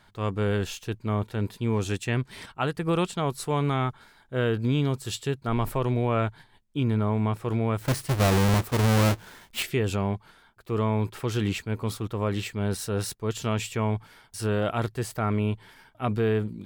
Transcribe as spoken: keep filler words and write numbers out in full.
to aby Szczytno tętniło życiem, ale tegoroczna odsłona Dni Nocy Szczytna ma formułę inną, ma formułę festiwalu, ma formułę świeżą, którą tworzyliśmy, konsultowaliśmy ze społecznością, z artystami, aby